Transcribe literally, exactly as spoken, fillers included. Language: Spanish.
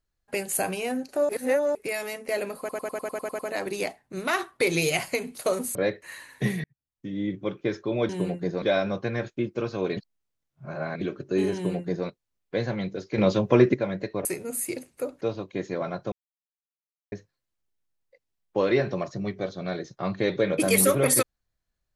pensamiento, creo, efectivamente a lo mejor habría más peleas entonces. Correcto. Sí, porque es como, es como que Mm, son, ya no tener filtros sobre nada, y lo que tú dices como que mm, son pensamientos que no son políticamente sí, ¿no es cierto? correctos o que se van a tomar, podrían tomarse muy personales, aunque bueno, Y que también yo son creo que personas